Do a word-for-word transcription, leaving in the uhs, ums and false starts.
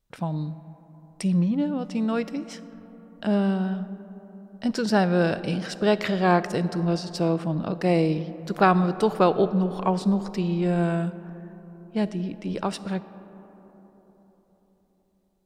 van timide, wat hij nooit is. Uh, en toen zijn we in gesprek geraakt en toen was het zo van, oké, okay, toen kwamen we toch wel op nog alsnog die, uh, ja, die, die afspraak